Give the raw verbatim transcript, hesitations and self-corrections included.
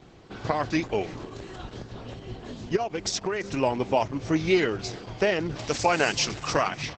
Party over. Jobbik scraped along the bottom for years. Then the financial crash.